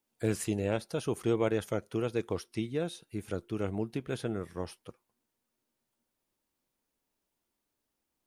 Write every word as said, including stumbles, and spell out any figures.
El cineasta sufrió varias fracturas de costillas y fracturas múltiples en el rostro.